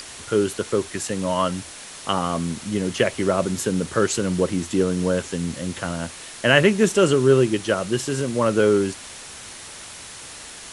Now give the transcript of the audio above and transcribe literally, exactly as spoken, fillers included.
opposed to focusing on, um, you know, Jackie Robinson, the person and what he's dealing with, and, and kind of, and I think this does a really good job. This isn't one of those